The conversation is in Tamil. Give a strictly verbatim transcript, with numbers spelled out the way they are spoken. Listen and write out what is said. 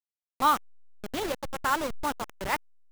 எப்ப பார்த்தாலும் உப்புமா சாப்பிடுற,